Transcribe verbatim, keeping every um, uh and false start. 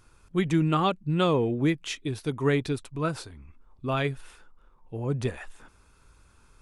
We do not know which is the greatest blessing, life or death.